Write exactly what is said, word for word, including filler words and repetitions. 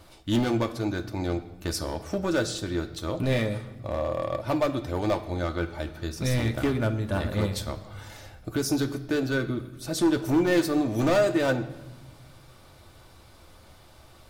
이명박 전 대통령께서 후보자 시절이었죠. 네. 어, 한반도 대원화 공약을 발표했었습니다. 네, 기억이 납니다. 네, 그렇죠. 네. 그래서 이제 그때 이제 그 사실 이제 국내에서는 운하에 대한